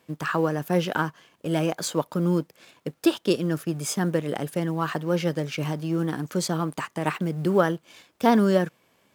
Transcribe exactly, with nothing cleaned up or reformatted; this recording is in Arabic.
تحول فجأة إلى يأس وقنوط. بتحكي إنه في ديسمبر ألفين وواحد وجد الجهاديون أنفسهم تحت رحمة دول كانوا